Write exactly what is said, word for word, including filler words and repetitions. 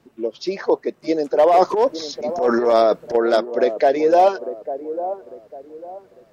los hijos que tienen trabajo y por la, por la precariedad